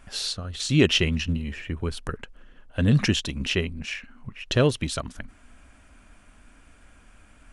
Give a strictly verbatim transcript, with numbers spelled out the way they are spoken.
"Yes, I see a change in you," she whispered. "An interesting change, which tells me something."